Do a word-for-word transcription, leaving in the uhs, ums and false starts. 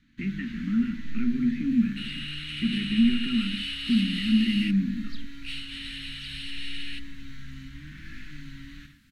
Esta llamada Revolución Verde, que pretendió acabar con el hambre en el mundo.